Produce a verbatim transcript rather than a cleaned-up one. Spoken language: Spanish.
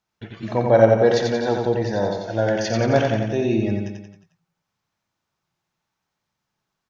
y comparar versiones autorizadas a la versión emergente de Viviente.